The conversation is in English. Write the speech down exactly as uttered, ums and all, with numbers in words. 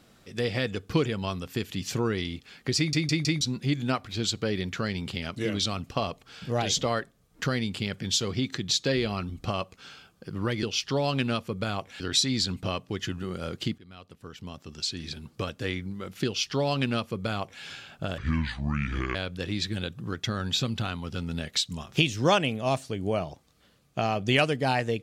they had to put him on the fifty-three because he, he, he, he did not participate in training camp. Yeah. He was on PUP right. to start training camp, and so he could stay on PUP. Regular strong enough about their season PUP, which would uh, keep him out the first month of the season. But they feel strong enough about uh, his rehab that he's going to return sometime within the next month. He's running awfully well. Uh, the other guy they